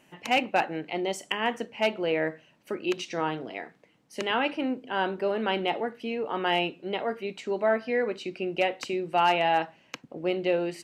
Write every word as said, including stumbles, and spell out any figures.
peg button, and this adds a peg layer for each drawing layer. So now I can um, go in my network view on my network view toolbar here, which you can get to via Windows